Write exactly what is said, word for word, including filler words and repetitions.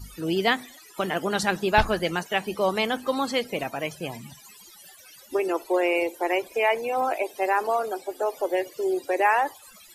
fluida, con algunos altibajos de más tráfico o menos. ¿Cómo se espera para este año? Bueno, pues para este año esperamos nosotros poder superar